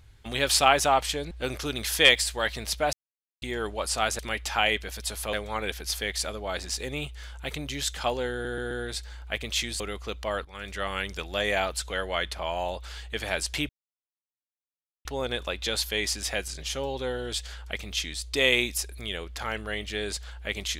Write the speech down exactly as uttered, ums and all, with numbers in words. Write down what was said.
We have size option, including fixed, where I can specify here what size I might type, if it's a photo I want it, if it's fixed, otherwise it's any. I can choose colors, I can choose photo, clip art, line drawing, the layout, square, wide, tall. If it has people in it, like just faces, heads, and shoulders, I can choose dates, you know, time ranges. I can choose